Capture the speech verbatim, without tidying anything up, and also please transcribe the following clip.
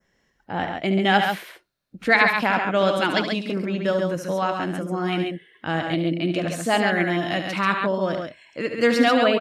uh, enough draft capital. It's not like you can rebuild this whole offensive line uh, and, and get a center and a, a tackle. There's no way